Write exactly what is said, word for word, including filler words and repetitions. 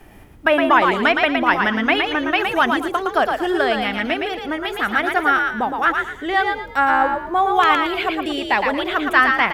เป็นบ่อยหรือไม่เป็นบ่อยมันไม่มันไม่ควรที่จะต้องเกิดขึ้นเลยไงมันไม่มันไม่สามารถที่จะมาบอกว่าเรื่องเอ่อเมื่อวานนี้ทำดีแต่วันนี้ทำจานแตก